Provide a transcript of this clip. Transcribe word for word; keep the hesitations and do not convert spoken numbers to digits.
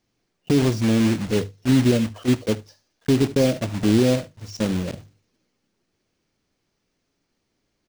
He was named the Indian Cricket Cricketer of the Year the same year.